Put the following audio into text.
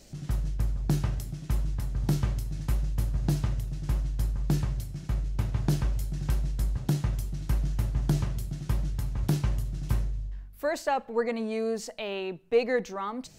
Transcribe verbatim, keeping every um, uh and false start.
First up, we're going to use a bigger drum.